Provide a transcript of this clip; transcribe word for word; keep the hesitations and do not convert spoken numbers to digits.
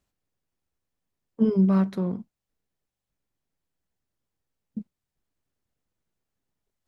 응, 맞아.